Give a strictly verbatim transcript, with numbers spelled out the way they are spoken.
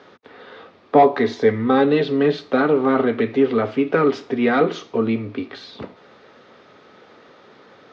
Poques setmanes més tard va repetir la fita als Trials Olímpics.